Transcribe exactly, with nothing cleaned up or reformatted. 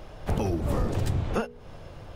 Over.